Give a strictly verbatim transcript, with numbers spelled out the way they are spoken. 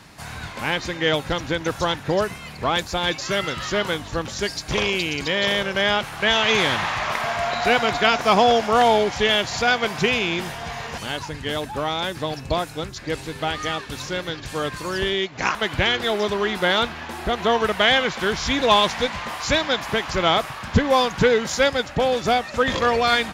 Massengale comes into front court. Right side Simmons. Simmons from sixteen. In and out. Now in. Simmons got the home roll. She has seventeen. Massengale drives on Buckland. Skips it back out to Simmons for a three. Got McDaniel with a rebound. Comes over to Bannister. She lost it. Simmons picks it up. Two on two. Simmons pulls up. Free throw line.